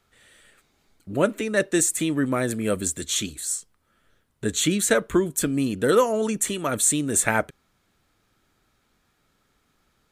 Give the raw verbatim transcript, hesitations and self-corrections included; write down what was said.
One thing that this team reminds me of is the Chiefs. The Chiefs have proved to me, they're the only team I've seen this happen.